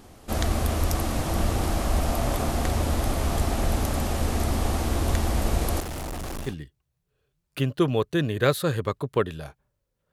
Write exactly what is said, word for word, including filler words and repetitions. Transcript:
ହେଲି, କିନ୍ତୁ ମୋତେ ନିରାଶ ହେବାକୁ ପଡ଼ିଲା।